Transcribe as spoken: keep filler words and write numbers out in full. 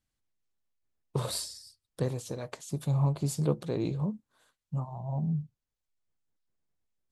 Pues, pero ¿será que Stephen Hawking sí lo predijo? No.